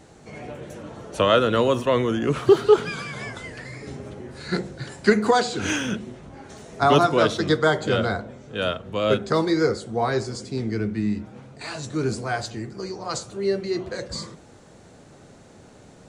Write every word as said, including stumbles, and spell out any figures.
So I don't know what's wrong with you. Good question. I'll Good have question. to get back to you yeah. on that. Yeah, but... but tell me this. Why is this team going to be as good as last year, even though you lost three N B A picks?